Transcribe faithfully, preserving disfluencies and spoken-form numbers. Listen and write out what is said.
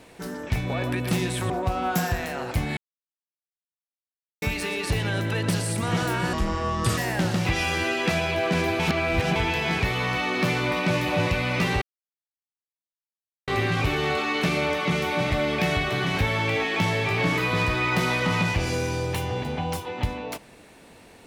Wipe your tears for a while. Easy's in a bit to smile.